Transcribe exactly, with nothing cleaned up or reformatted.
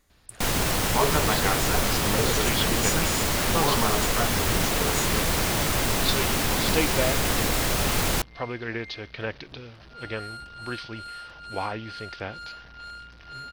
Volta pra casa, so state that. Probably a good idea to connect it to, again, briefly, why you think that.